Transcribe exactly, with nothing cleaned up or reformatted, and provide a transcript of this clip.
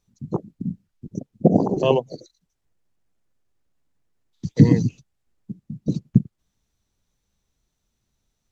طبعا. مم.